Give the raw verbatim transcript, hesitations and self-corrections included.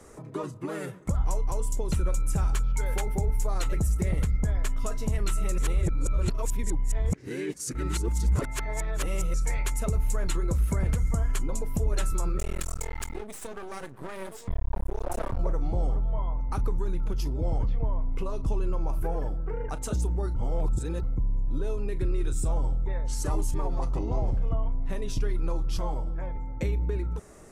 goes bland. I, I was posted up top, four four five like stand, clutching hammers hand in hand. I'll give you tell a friend, bring a friend. Number four, that's my man. Yeah, we sold a lot of grams. Full time with a mom. I could really put you on. Plug calling on my phone. I touch the work arms in it. Lil nigga need a song. Sour smell my cologne. Henny straight, no charm. Eight Billy.